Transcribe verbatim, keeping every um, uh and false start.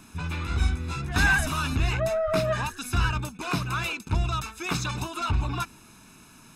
That's my neck. Off the side of a boat. I ain't pulled up fish. I pulled up with my